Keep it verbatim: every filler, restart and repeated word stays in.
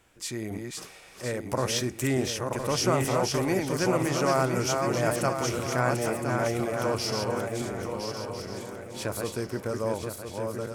προσιτή και τόσο ανθρώπινη, δεν νομίζω άλλος με αυτά που έχει κάνει να είναι τόσο σε αυτό το επίπεδο.